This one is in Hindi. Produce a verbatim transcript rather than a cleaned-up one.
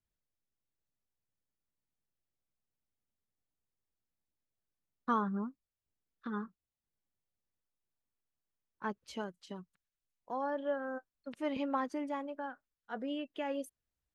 हाँ हाँ। हाँ। अच्छा अच्छा। और अ, तो फिर हिमाचल जाने का अभी क्या ये